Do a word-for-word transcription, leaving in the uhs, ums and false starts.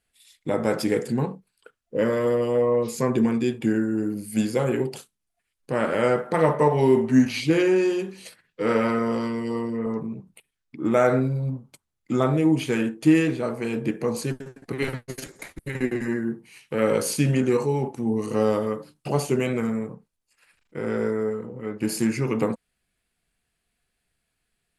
là-bas directement, euh, sans demander de visa et autres. Par, euh, par rapport au budget, euh, l'an- l'année où j'ai été, j'avais dépensé euh, six mille euros pour euh, trois semaines euh, de séjour dans